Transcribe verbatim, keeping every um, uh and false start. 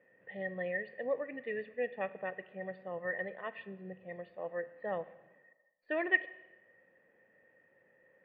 pan layers, and what we're going to do is we're going to talk about the camera solver and the options in the camera solver itself. So under the